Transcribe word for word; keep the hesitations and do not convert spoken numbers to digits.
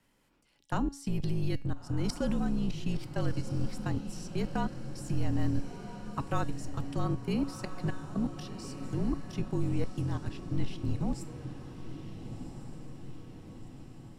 Tam sídlí jedna z nejsledovanějších televizních stanic světa, C N N. A právě z Atlanty se k nám přes Zoom připojuje i náš dnešní host.